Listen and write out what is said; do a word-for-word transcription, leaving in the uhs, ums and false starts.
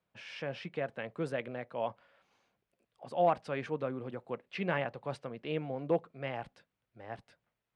sikertelen közegnek a, az arca is odaül, hogy akkor csináljátok azt, amit én mondok, mert, mert